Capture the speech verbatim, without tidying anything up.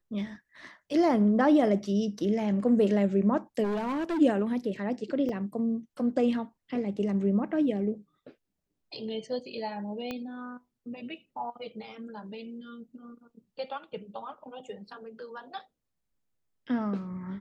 Yeah. Ý là đó giờ là chị chị làm công việc là remote từ đó tới giờ luôn hả chị? Hồi đó chị có đi làm công công ty không? Hay là chị làm remote đó giờ luôn? Ngày xưa chị làm ở bên ờ, bên Big Four Việt Nam là bên ờ, kế toán kiểm toán, không nó chuyển sang bên tư vấn á. Ờ.